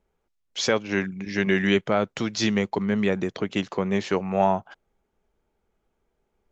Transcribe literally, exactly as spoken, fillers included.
Certes, je, je ne lui ai pas tout dit, mais quand même, il y a des trucs qu'il connaît sur moi.